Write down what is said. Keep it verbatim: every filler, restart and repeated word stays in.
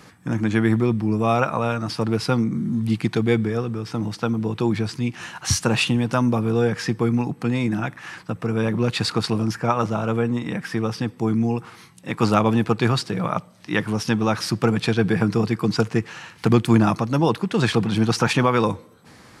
Jinak ne, že bych byl bulvár, ale na svatbě jsem díky tobě byl, byl jsem hostem, bylo to úžasný a strašně mě tam bavilo, jak si pojmul úplně jinak. Za prvé, jak byla československá, ale zároveň, jak si vlastně pojmul jako zábavně pro ty hosty. Jo? A jak vlastně byla super večeře během toho ty koncerty. To byl tvůj nápad, nebo odkud to zešlo, protože mě to strašně bavilo?